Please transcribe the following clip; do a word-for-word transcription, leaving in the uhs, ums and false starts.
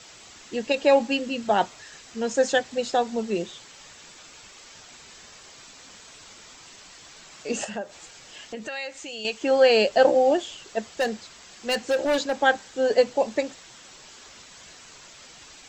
E o que é que é o bibimbap? Não sei se já comeste alguma vez. Exato. Então é assim, aquilo é arroz, é, portanto, metes arroz na parte, é co- tem que